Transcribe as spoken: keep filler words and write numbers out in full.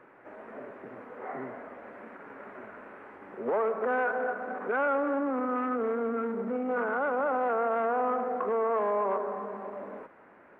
وكأسا